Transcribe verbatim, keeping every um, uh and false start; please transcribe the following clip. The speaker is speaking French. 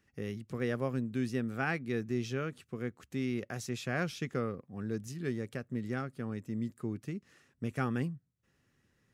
Euh, il pourrait y avoir une deuxième vague euh, déjà qui pourrait coûter assez cher. Je sais qu'on l'a dit, là, il y a quatre milliards qui ont été mis de côté, mais quand même.